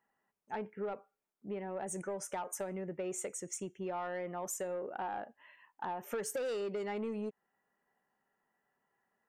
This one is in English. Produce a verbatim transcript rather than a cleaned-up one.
I grew up, you know, as a Girl Scout, so I knew the basics of C P R and also uh, uh, first aid, and I knew you